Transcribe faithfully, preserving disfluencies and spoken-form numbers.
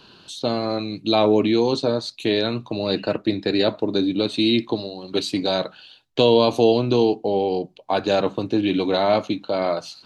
tan laboriosas, que eran como de carpintería, por decirlo así, como investigar todo a fondo o hallar fuentes bibliográficas,